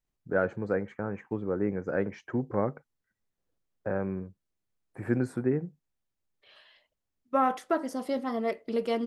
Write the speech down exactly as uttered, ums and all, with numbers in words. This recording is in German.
Ja, ich muss eigentlich gar nicht groß überlegen. Das ist eigentlich Tupac. Ähm, wie findest du den? Boah, Tupac ist auf jeden Fall eine Legende.